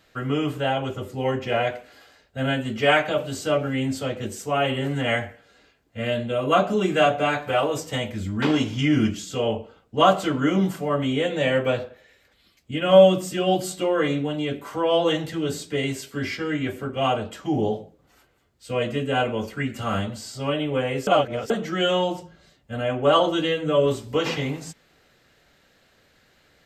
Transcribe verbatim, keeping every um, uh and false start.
remove that with a floor jack. Then I had to jack up the submarine so I could slide in there. And uh, luckily that back ballast tank is really huge, so lots of room for me in there. But you know, it's the old story, when you crawl into a space, for sure you forgot a tool. So I did that about three times. So anyways, I drilled and I welded in those bushings.